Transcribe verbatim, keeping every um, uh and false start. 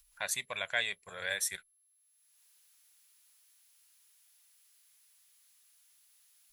así por la calle, por decir.